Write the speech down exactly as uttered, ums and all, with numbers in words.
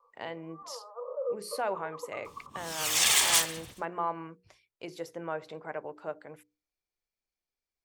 and was so homesick. Um, and my mum is just the most incredible cook and